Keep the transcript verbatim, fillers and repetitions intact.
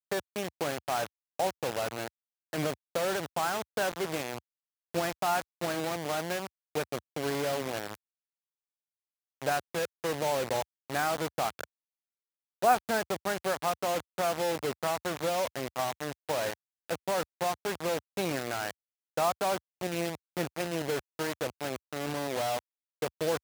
fifteen twenty-five, also Ledman. In the third and final set of the game, twenty-five twenty-one Ledman with a three oh win. That's it for volleyball. Now the soccer. Last night, the Frankfurt Hot Dogs traveled to Crawfordsville in conference play. As far as Crawfordsville's senior night, the Hot Dogs continued their streak of playing extremely well to force